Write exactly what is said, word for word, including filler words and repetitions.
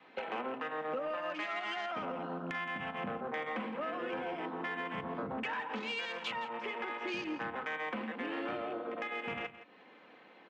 Oh, your love, oh yeah, got me in captivity.